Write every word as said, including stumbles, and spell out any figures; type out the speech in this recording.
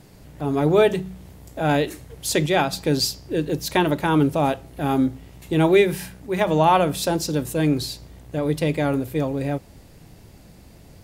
Um, I would uh, suggest, because it, it's kind of a common thought, um, you know, we've we have a lot of sensitive things that we take out in the field. We have